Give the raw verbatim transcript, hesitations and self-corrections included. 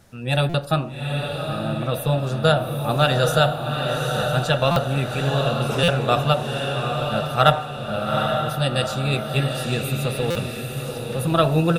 Мен айтып жатқан мына соңғы жылда анализ жасап, қанша бала дүниеге келіп отыр, біз бәрін бақылап, қарап, осындай нәтижеге келіп сізге ұсыныс жасап отырмыз. Сосын мына өңірлік